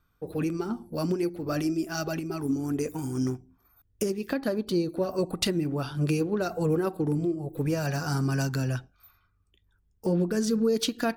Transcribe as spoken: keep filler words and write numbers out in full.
okulima wamu ne ku balimi abalima lumonde ono. Ebikata biteekwa okutemebwa ng'ebula olunaku lumu okubyala amalagala. Obugazi bw'ekikata